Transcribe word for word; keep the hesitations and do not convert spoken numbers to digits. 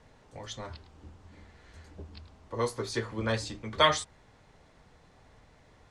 Можно просто всех выносить. Ну, потому что